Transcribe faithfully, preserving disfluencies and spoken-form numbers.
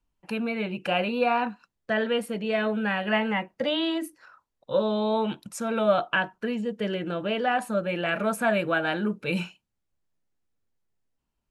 ¿Qué me dedicaría? Tal vez sería una gran actriz o solo actriz de telenovelas o de La Rosa de Guadalupe.